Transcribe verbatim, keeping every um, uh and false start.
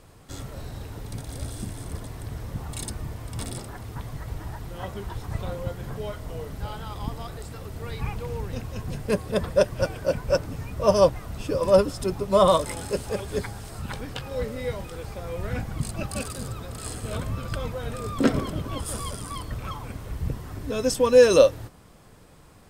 I think we should stay around this white boy. No, no, I like this little green Dorian. Oh, should have overstood the mark. This boy here I'm going to sail around. I'm going to sail around here as well. No, this one here, look.